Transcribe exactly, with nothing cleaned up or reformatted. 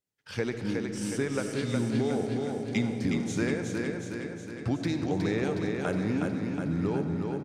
חלק מסלע קיומו, אם תרצה, פוטין אומר, אני לא